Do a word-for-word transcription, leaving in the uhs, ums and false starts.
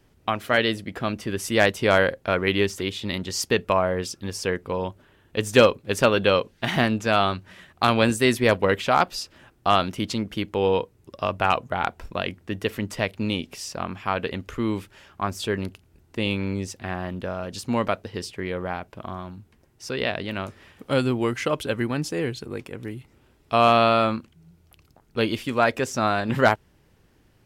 on Fridays we come to the C I T R uh, radio station and just spit bars in a circle. It's dope. It's hella dope. And um, on Wednesdays we have workshops um, teaching people about rap, like the different techniques, um, how to improve on certain things, and uh, just more about the history of rap. Um, so yeah, you know. Are the workshops every Wednesday, or is it like every? Um, like if you like us on Rap